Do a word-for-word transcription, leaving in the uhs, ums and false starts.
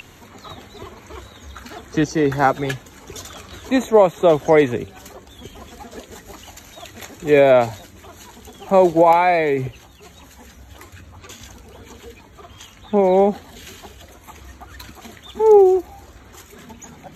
Just help me. This rod's so crazy. Yeah. Oh, why? Oh. Oh.